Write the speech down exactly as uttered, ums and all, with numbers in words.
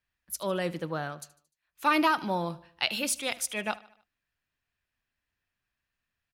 It's all over the world. Find out more at history extra dot com.